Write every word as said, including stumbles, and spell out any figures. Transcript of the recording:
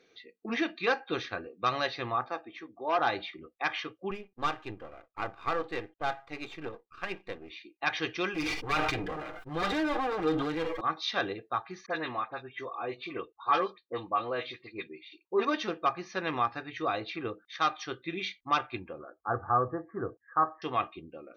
উনিশশো তিয়াত্তর সালে বাংলাদেশের মাথা পিছু গড় আয় ছিল একশো কুড়ি মার্কিন ডলার, আর ভারতের তার থেকে ছিল খানিকটা বেশি, একশো চল্লিশ মার্কিন ডলার। মজার ব্যাপার হলো দু হাজার পাঁচ সালে পাকিস্তানের মাথা পিছু আয় ছিল ভারত এবং বাংলাদেশের থেকে বেশি। ওই বছর পাকিস্তানের মাথা পিছু আয় ছিল সাতশো তিরিশ মার্কিন ডলার, আর ভারতের ছিল সাতশো মার্কিন ডলার।